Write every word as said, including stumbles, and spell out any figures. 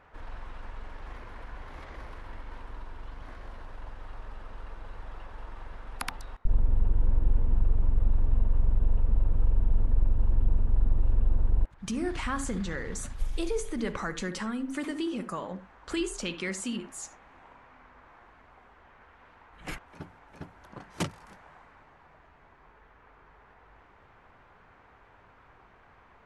Dear passengers, it is the departure time for the vehicle. Please take your seats.